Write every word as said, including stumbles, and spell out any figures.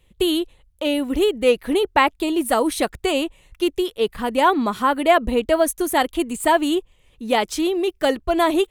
ती एवढी देखणी पॅक केली जाऊ शकते की ती एखाद्या महागड्या भेटवस्तूसारखी दिसावी याची मी कल्पनाही